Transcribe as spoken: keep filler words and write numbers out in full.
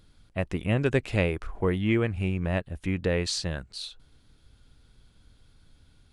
at the end of the cape where you and he met a few days since.